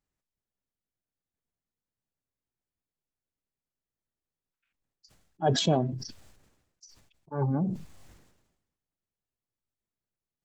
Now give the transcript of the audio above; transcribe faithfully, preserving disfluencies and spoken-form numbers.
अच्छा। हाँ हाँ।